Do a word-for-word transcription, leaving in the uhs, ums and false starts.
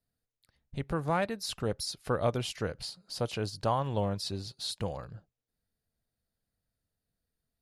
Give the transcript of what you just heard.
He provided scripts for other strips, such as Don Lawrence's Storm.